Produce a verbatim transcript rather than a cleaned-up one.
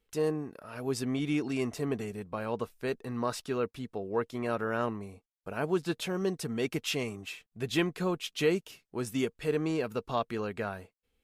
in, I was immediately intimidated by all the fit and muscular people working out around me, but I was determined to make a change. The gym coach, Jake, was the epitome of the popular guy.